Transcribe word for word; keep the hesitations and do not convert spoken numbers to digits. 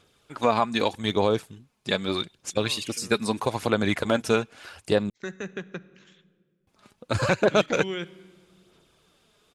war, haben die auch mir geholfen. Die haben mir so, das war richtig oh, lustig, die hatten so einen Koffer voller Medikamente. Die haben. Wie cool.